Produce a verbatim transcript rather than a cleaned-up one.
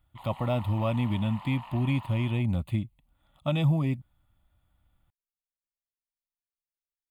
કપડાં ધોવાની વિનંતી પૂરી થઈ રહી નથી અને હું એક